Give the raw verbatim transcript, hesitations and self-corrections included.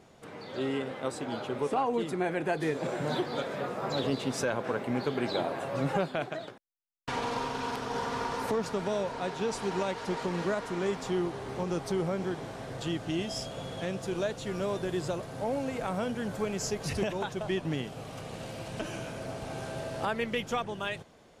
E é o seguinte, eu vou Só a aqui... última é verdadeira. A gente encerra por aqui. Muito obrigado. First of all, I just would like to congratulate you on the two hundred G Ps and to let you know there is only one hundred twenty-six to go to beat me. I'm in big trouble, mate.